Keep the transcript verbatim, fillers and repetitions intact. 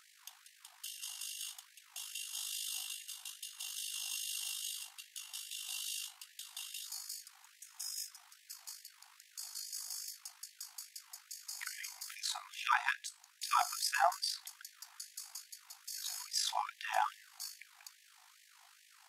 Some hi-hat type of sounds. So we slow it down.